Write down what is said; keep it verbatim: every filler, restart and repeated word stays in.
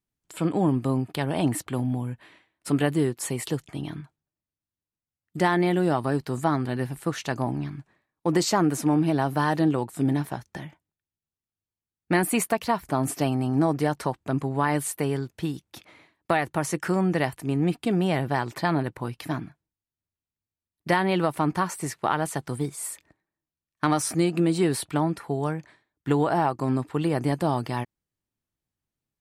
från ormbunkar och ängsblommor som bredde ut sig i sluttningen. Daniel och jag var ute och vandrade för första gången och det kändes som om hela världen låg för mina fötter. Med en sista kraftansträngning nådde jag toppen på Wildsdale Peak bara ett par sekunder efter min mycket mer vältränade pojkvän. Daniel var fantastisk på alla sätt och vis. Han var snygg med ljusblont hår, blå ögon och på lediga dagar